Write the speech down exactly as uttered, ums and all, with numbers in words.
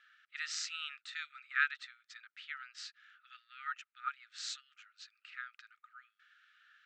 It is seen, too, in the attitudes and appearance of a large body of soldiers encamped in a grove.